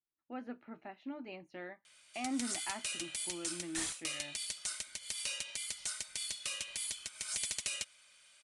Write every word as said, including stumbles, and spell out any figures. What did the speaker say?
was a professional dancer and an acting school administrator.